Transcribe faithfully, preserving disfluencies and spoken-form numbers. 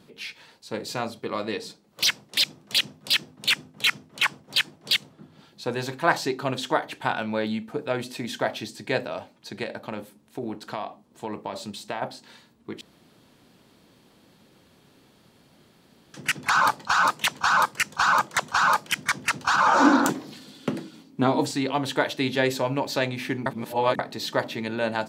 So it sounds a bit like this. So there's a classic kind of scratch pattern where you put those two scratches together to get a kind of forward cut followed by some stabs, which now obviously I'm a scratch D J, so I'm not saying you shouldn't practice scratching and learn how